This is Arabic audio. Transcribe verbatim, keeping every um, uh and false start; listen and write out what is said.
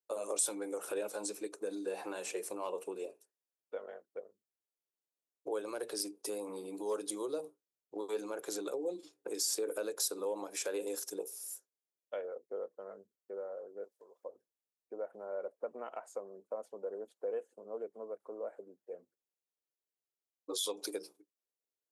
آه، ارسن فينجر، خلينا في هانز فليك، ده اللي احنا شايفينه على طول يعني. تمام تمام. والمركز التاني جوارديولا، والمركز الأول السير أليكس اللي هو ما فيش عليه أي اختلاف. ايوه كده تمام، كده زي الفل خالص. كده احنا رتبنا احسن خمس مدربين في التاريخ من وجهة نظر كل واحد للتاني. بالظبط كده.